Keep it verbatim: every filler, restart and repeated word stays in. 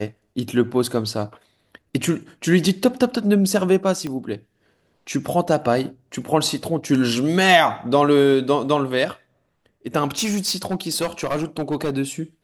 Il te le pose comme ça. Et tu, tu lui dis, top, top, top, ne me servez pas, s'il vous plaît. Tu prends ta paille, tu prends le citron, tu le jmères dans le, dans, dans le verre, et t'as un petit jus de citron qui sort, tu rajoutes ton coca dessus.